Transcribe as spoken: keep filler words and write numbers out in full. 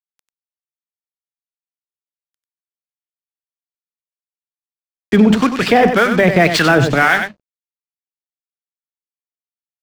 U moet goed begrijpen, bergijkse luisteraar,